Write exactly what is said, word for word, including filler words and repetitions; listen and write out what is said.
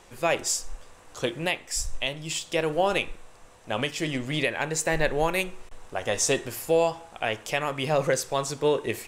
Advice. Click next and you should get a warning. Now make sure you read and understand that warning. Like I said before, I cannot be held responsible if